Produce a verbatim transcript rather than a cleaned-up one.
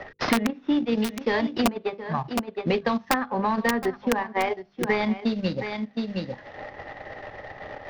Celui-ci démissionne immédiatement, immédiatement, mettant fin au mandat de Suarez, Ventimiglia.